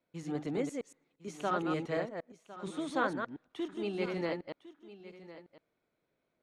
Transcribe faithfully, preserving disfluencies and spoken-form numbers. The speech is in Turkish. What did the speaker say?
Hizmetimiz İslamiyete, hususan Türk milletine